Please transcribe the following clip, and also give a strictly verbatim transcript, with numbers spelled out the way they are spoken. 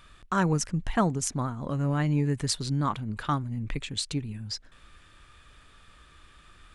I was compelled to smile, although I knew that this was not uncommon in picture studios.